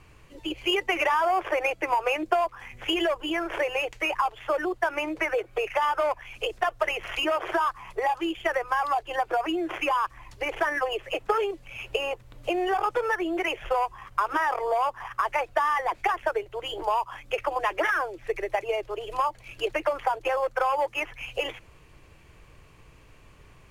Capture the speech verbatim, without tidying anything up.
veintisiete grados en este momento, cielo bien celeste, absolutamente despejado, está preciosa la Villa de Merlo aquí en la provincia de San Luis. Estoy eh, en la rotonda de ingreso a Merlo, acá está la Casa del Turismo, que es como una gran Secretaría de Turismo, y estoy con Santiago Trovo, que es el